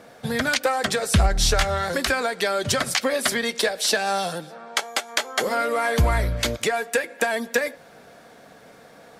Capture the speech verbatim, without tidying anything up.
Me not talk, just action. Me tell a girl, just praise with the caption. Worldwide wine, girl, take time, take